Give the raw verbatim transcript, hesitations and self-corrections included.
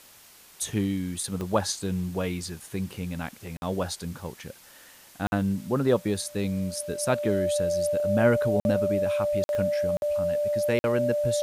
to some of the Western ways of thinking and acting, our Western culture. And one of the obvious things that Sadhguru says is that America will never be the happiest country on the planet because they are in the pursuit